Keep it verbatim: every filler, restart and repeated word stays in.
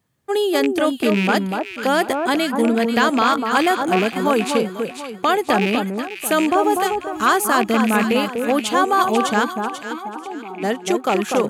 યંત્રો કિંમત, કદ અને ગુણવત્તામાં અલગ અલગ હોય છે, પણ તમે સંભવતઃ આ સાધન માટે ઓછામાં ઓછા ડોલર ચૂકવશો.